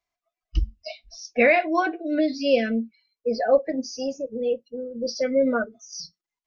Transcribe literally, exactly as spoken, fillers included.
Spiritwood Museum is open seasonally through the summer months.